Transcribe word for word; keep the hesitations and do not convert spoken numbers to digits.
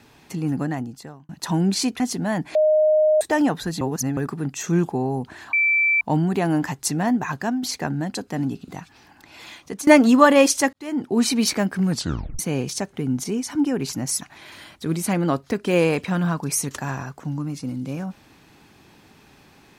들리는 건 아니죠. 정시하지만 수당이 없어지고 월급은 줄고 업무량은 같지만 마감 시간만 쪘다는 얘기입니다. 자, 지난 이월에 시작된 오십이 시간 근무제 시작된 지 삼 개월이 지났습니다. 우리 삶은 어떻게 변화하고 있을까 궁금해지는데요.